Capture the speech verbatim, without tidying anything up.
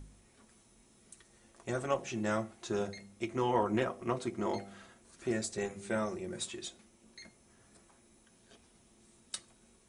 You have an option now to ignore or not ignore P S T N failure messages.